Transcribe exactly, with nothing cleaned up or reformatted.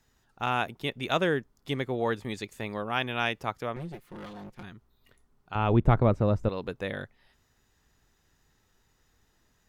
uh, the other Gimmick Awards music thing where Ryan and I talked about music for a long time. Uh, we talk about Celeste a little bit there.